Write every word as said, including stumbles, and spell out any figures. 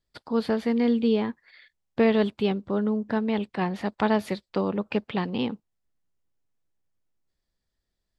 cosas en el día, pero el tiempo nunca me alcanza para hacer todo lo que planeo.